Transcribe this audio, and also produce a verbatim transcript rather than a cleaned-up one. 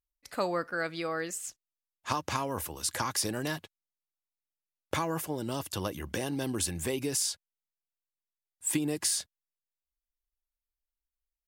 coworker of yours. How powerful is Cox Internet? Powerful enough to let your band members in Vegas, Phoenix,